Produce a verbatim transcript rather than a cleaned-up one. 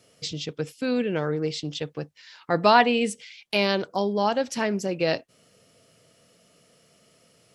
relationship with food and our relationship with our bodies. And a lot of times I get